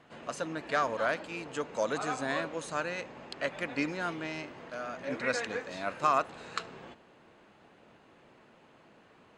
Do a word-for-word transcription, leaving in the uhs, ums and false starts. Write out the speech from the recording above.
असल में क्या हो रहा है कि जो कॉलेजेस हैं वो सारे एकेडेमिया में इंटरेस्ट लेते हैं, अर्थात